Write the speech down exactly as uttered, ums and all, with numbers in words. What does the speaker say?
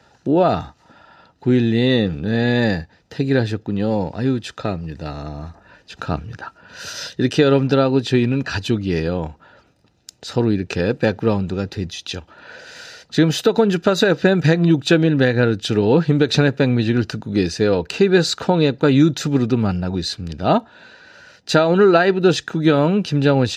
우와, 구일님, 네, 택일하셨군요. 아유, 축하합니다. 축하합니다. 이렇게 여러분들하고 저희는 가족이에요. 서로 이렇게 백그라운드가 돼주죠. 지금 수도권 주파수 에프엠 백육 점 일 메가헤르츠로 인백션의 백뮤직을 듣고 계세요. 케이비에스 콩 앱과 유튜브로도 만나고 있습니다. 자, 오늘 라이브 도시 구경 김장호 씨